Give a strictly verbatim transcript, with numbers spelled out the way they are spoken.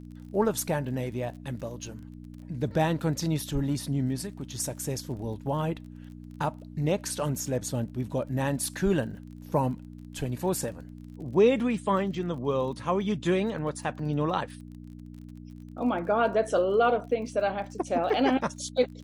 all of Scandinavia and Belgium. The band continues to release new music, which is successful worldwide. Up next on Celebsfund, we've got Nance Coolen from twenty-four seven. Where do we find you in the world? How are you doing and what's happening in your life? Oh my God, that's a lot of things that I have to tell. And I have to say,